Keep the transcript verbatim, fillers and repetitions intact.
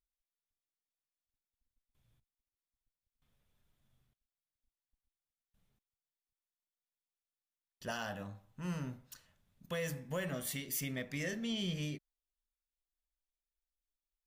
Claro. Mm, pues bueno, si, si me pides mi,